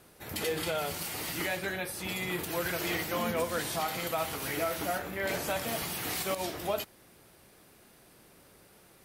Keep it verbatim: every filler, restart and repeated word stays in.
is uh, you guys are going to see, we're going to be going over and talking about the radar chart here in a second. So what